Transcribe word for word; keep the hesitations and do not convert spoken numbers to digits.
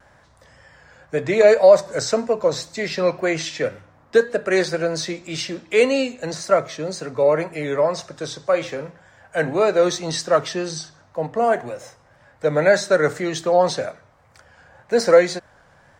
The D A asked a simple constitutional question. Did the presidency issue any instructions regarding Iran's participation, and were those instructions complied with? The minister refused to answer. This raises